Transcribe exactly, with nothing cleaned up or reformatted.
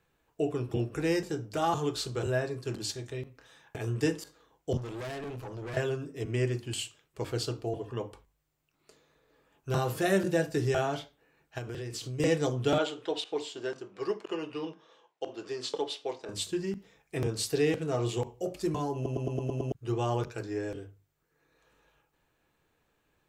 ook een concrete dagelijkse begeleiding ter beschikking en dit onder leiding van wijlen emeritus professor Paul de Knop. Na vijfendertig jaar hebben reeds meer dan duizend topsportstudenten beroep kunnen doen op de dienst topsport en studie in hun streven naar een zo optimaal duale carrière.